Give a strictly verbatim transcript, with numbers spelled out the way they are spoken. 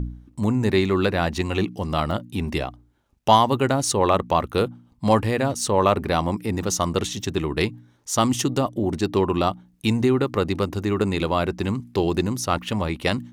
മുൻനിരയിലുള്ള രാജ്യങ്ങളിൽ ഒന്നാണ് India. Pavagada solar park, Modhera solar ഗ്രാമം എന്നിവ സന്ദർശിച്ചതിലൂടെ സംശുദ്ധ ഊർജ്ജത്തോടുള്ള ഇന്ത്യയുടെ പ്രതിബദ്ധതയുടെ നിലവാരത്തിനും തോതിനും സാക്ഷ്യം വഹിക്കാൻ